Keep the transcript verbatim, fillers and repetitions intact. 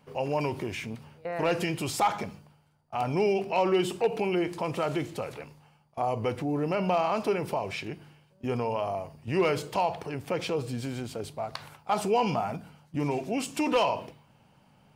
on one occasion, yeah. threatened to sack him, and who always openly contradicted him. Uh, but we remember Anthony Fauci, you know, uh, U S top infectious diseases expert, as one man, you know, who stood up